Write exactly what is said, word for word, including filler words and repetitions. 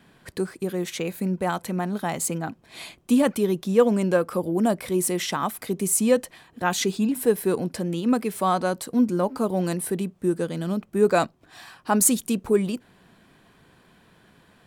durch ihre Chefin Beate Meinl-Reisinger. Die hat die Regierung in der Corona-Krise scharf kritisiert, rasche Hilfe für Unternehmer gefordert und Lockerungen für die Bürgerinnen und Bürger. Haben sich die Politiker